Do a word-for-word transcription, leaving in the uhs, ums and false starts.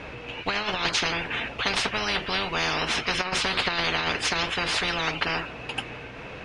Whale watching, principally blue whales, is also carried out south of Sri Lanka.